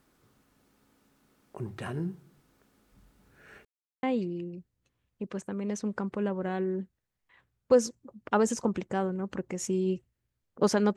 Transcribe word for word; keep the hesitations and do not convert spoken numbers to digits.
Und dann, Y, y pues también es un campo laboral, pues a veces complicado, ¿no? Porque sí, o sea, no